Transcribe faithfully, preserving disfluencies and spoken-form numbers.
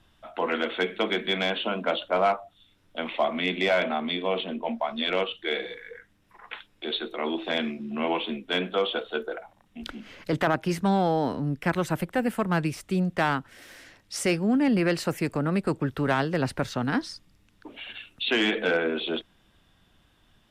por el efecto que tiene eso en cascada en familia, en amigos, en compañeros, que, que se traduce en nuevos intentos, etcétera. ¿El tabaquismo, Carlos, afecta de forma distinta según el nivel socioeconómico y cultural de las personas? Sí, eh, se